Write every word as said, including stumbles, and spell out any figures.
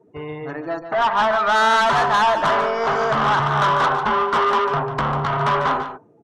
السحر ما لك عليه